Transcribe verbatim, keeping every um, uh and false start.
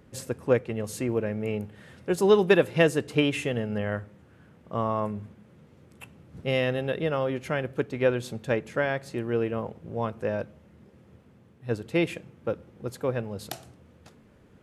Just the click and you'll see what I mean. There's a little bit of hesitation in there. Um, and in, you know, you're trying to put together some tight tracks. You really don't want that hesitation. But let's go ahead and listen.